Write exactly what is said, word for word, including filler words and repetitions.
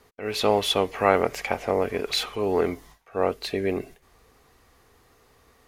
There is also a private Catholic school in Protivin.